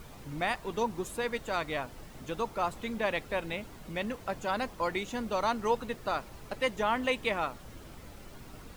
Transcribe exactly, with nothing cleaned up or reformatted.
ਮੈਂ ਉਦੋਂ ਗੁੱਸੇ ਵਿੱਚ ਆ ਗਿਆ ਜਦੋਂ ਕਾਸਟਿੰਗ ਡਾਇਰੈਕਟਰ ਨੇ ਮੈਨੂੰ ਅਚਾਨਕ ਆਡੀਸ਼ਨ ਦੌਰਾਨ ਰੋਕ ਦਿੱਤਾ ਅਤੇ ਜਾਣ ਲਈ ਕਿਹਾ।